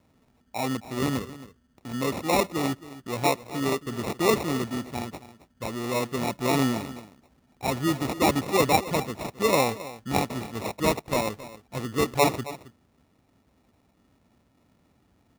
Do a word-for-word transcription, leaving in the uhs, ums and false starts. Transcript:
on the perimeter. And most likely, we'll have to create the distortion of the defense that will open up running lanes. As we've described before, that type of skill matches the stress test as a good passage.